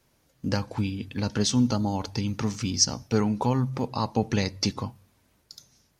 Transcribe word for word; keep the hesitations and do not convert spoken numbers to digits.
Da qui la presunta morte improvvisa per un colpo apoplettico.